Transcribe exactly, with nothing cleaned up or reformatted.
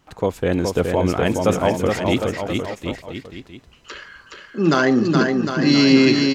Hardcore-Fan ist der Formel eins, das auch versteht. Nein, nein, nein.